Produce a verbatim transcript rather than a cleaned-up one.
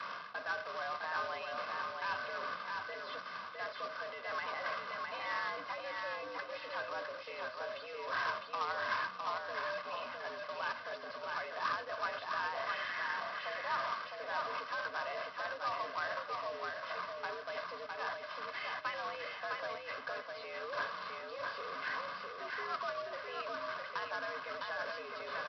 about the royal family. After this, that's what put it in my head. And and we should talk about this too. So if you are also with me as the last person to the party that hasn't watched that, check it out. Check it out. We should talk about it. That is all homework. Homework. I would like to discuss. Finally, finally, go to YouTube. YouTube. Before going to the theme, I thought I would give a shout out to YouTube.